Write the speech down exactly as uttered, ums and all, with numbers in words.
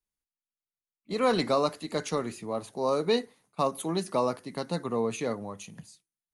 პირველი გალაქტიკათშორისი ვარსკვლავები ქალწულის გალაქტიკათა გროვაში აღმოაჩინეს.